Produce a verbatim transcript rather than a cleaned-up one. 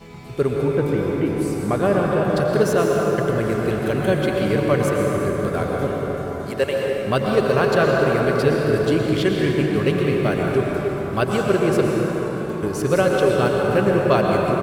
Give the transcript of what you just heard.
பெரும் கூட்டத்தையொட்டி மகாராஜா சத்ரசாலா அறக்கட்டளை மையத்தில் கண்காட்சிக்கு ஏற்பாடு செய்யப்பட்டிருப்பதாகவும் இதனை மத்திய கலாச்சாரத்துறை அமைச்சர் திரு ஜி கிஷன் ரெட்டி தொடங்கி வைப்பார் என்றும் மத்திய பிரதேசம் திரு சிவராஜ் சௌகான் உடனிருப்பார் என்றும்